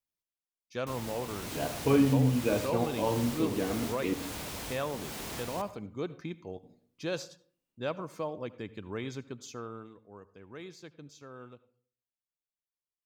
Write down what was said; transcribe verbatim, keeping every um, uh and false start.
General Motors, La so, so pollinisation many hors de really gamme bright, est talented, and often good people just never felt like they could raise a concern, or if they raised a concern,